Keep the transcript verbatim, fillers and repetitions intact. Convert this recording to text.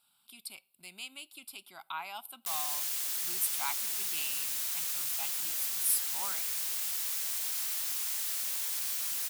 You ta- they may make you take your eye off the ball, lose track of the game, and prevent you from scoring.